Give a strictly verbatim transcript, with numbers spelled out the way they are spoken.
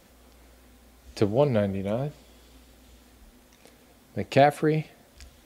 to one ninety-nine. McCaffrey